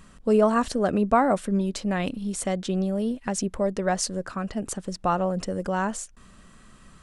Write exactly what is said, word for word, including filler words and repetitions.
"Well, you'll have to let me borrow from you tonight," he said genially as he poured the rest of the contents of his bottle into the glass.